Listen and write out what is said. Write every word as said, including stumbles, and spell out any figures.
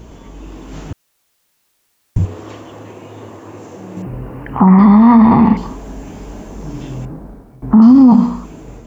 哦，哦，